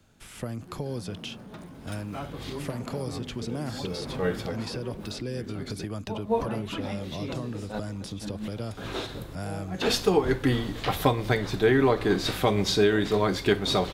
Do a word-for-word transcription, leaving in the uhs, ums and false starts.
Frank Kozic, and Frank Kozic was an artist, and he set up this label because he wanted to put out um, alternative bands and stuff like that. Um, I just thought it'd be a fun thing to do, like it's a fun series. I like to give myself